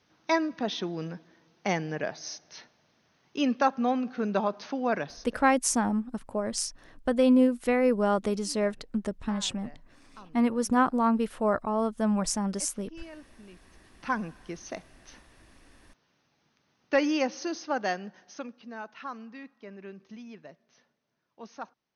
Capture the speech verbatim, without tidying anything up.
En person, en röst. Inte att någon kunde ha två röster. They cried some, of course, but they knew very well they deserved the punishment. And it was not long before all of them were sound asleep. Ett helt nytt tankesätt. Där Jesus var den som knöt handduken runt livet och satt